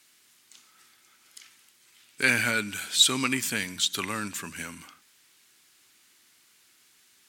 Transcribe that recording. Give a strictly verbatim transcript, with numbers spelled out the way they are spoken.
They had so many things to learn from him.